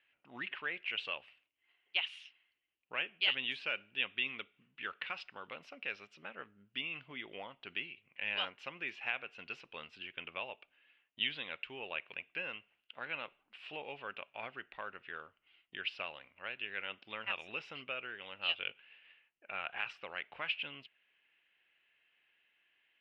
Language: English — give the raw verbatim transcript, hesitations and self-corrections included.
recreate yourself. Yes. Right? Yes. I mean, you said, you know, being the your customer, but in some cases, it's a matter of being who you want to be. And well, some of these habits and disciplines that you can develop using a tool like LinkedIn are going to flow over to every part of your, your selling, right? You're going to learn Absolutely. how to listen better. You're going to learn how yep. to uh, ask the right questions.